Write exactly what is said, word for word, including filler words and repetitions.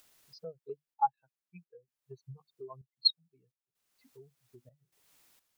Historically, I have treated does not belong to Soviet political debate.